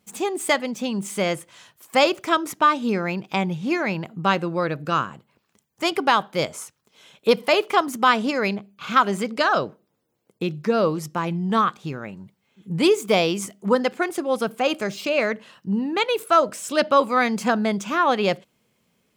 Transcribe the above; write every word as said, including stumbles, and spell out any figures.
ten seventeen says, faith comes by hearing and hearing by the word of God. Think about this. If faith comes by hearing, how does it go? It goes by not hearing. These days, when the principles of faith are shared, many folks slip over into a mentality of,